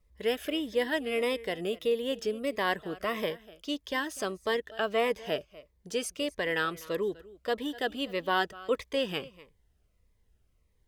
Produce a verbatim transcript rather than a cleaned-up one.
Referee यह निर्णय करने के लिए जिम्मेदार होता है कि क्या संपर्क अवैध है, जिसके परिणामस्वरूप कभी कभी विवाद उठते हैं।